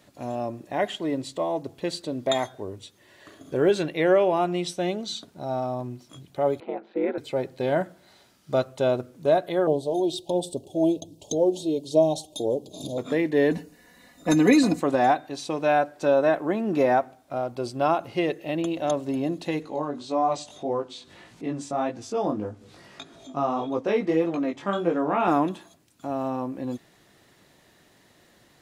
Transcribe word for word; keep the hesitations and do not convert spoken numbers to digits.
um, actually installed the piston backwards. There is an arrow on these things. Um, you probably can't see it. It's right there. But uh, that arrow is always supposed to point towards the exhaust port. What they did, and the reason for that is so that uh, that ring gap uh, does not hit any of the intake or exhaust ports inside the cylinder. Uh, what they did when they turned it around, um, and